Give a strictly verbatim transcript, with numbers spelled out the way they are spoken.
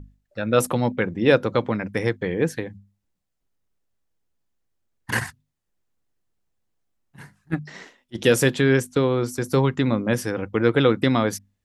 Ya andas como perdida, toca ponerte G P S. ¿Y qué has hecho estos, estos últimos meses? Recuerdo que la última vez